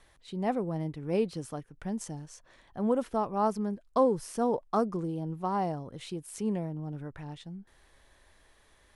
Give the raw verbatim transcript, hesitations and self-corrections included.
She never went into rages like the princess, and would have thought Rosamond oh so ugly and vile if she had seen her in one of her passions.